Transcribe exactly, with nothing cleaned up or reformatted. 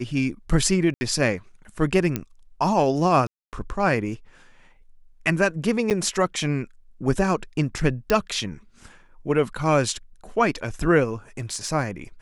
he proceeded to say, forgetting all laws of propriety, and that giving instruction without introduction would have caused quite a thrill in society.